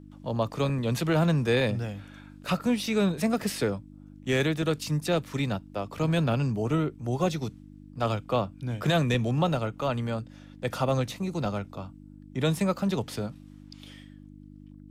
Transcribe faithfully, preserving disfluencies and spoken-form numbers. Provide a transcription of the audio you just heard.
어, 막 그런 연습을 하는데 네. 가끔씩은 생각했어요. 예를 들어 진짜 불이 났다. 그러면 나는 뭐를 뭐 가지고 나갈까? 네. 그냥 내 몸만 나갈까? 아니면 내 가방을 챙기고 나갈까? 이런 생각한 적 없어요?